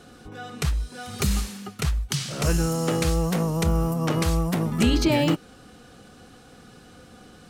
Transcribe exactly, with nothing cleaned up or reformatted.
Hello D J